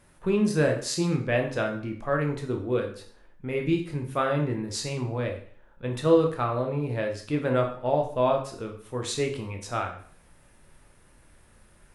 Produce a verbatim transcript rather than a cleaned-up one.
Queens that seem bent on departing to the woods may be confined in the same way until the colony has given up all thoughts of forsaking its hive.